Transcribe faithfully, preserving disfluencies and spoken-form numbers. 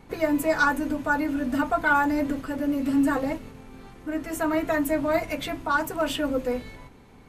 यांचे आज दुपारी वृद्धापकाळाने दुःखद निधन झाले। मृत्यूसमयी त्यांचे वय एकशे पाच वर्ष होते।